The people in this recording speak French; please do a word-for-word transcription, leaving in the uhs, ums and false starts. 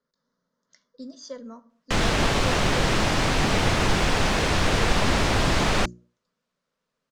Initialement, il a été appelé